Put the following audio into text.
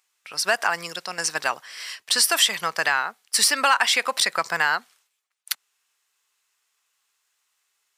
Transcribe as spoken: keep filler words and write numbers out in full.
rozved, ale nikdo to nezvedal. Přesto všechno teda, což jsem byla až jako překvapená,